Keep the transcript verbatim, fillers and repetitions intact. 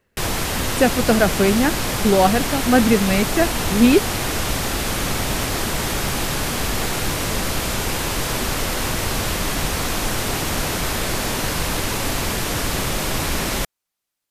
Це фотографиня, блогерка, мандрівниця від